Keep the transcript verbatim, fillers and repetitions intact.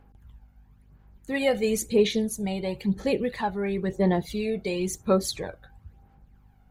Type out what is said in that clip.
Three of these patients made a complete recovery within a few days post-stroke.